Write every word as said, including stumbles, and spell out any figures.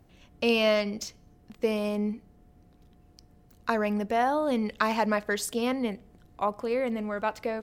And then I rang the bell, and I had my first scan, and all clear, and then we're about to go